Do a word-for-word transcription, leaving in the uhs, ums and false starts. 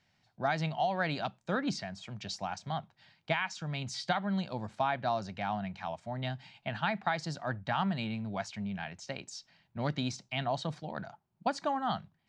rising already up thirty cents from just last month. Gas remains stubbornly over five dollars a gallon in California, and high prices are dominating the western United States, Northeast, and also Florida. What's going on?